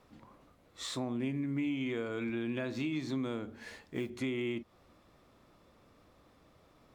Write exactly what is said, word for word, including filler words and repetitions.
Son ennemi, euh, le nazisme, était